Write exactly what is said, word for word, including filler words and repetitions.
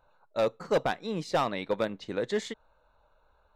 呃刻板印象的一个问题了。这是